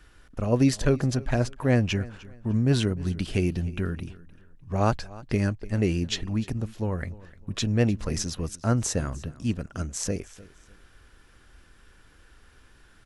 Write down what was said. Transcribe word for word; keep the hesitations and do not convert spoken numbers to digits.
But all these tokens of past grandeur were miserably decayed and dirty. Rot, damp, and age had weakened the flooring, which in many places was unsound and even unsafe.